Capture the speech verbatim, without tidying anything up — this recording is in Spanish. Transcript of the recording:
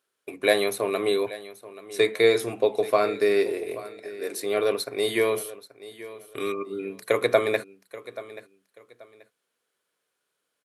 cumpleaños a un amigo. Sé que es un poco fan de del Señor de los Anillos. Mm, creo que también creo que también creo que también